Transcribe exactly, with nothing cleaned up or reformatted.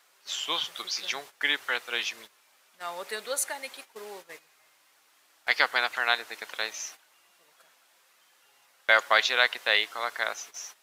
Susto, se tinha um creeper atrás de mim. Não, eu tenho duas carnes aqui cruas, velho. Aqui, ó, põe na fornalha daqui atrás. É, pode tirar que tá aí e colocar essas.